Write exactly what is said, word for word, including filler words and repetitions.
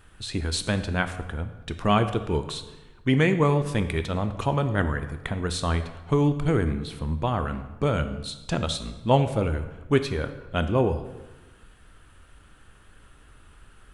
as he has spent in Africa, deprived of books, we may well think it an uncommon memory that can recite whole poems from Byron, Burns, Tennyson, Longfellow, Whittier, and Lowell.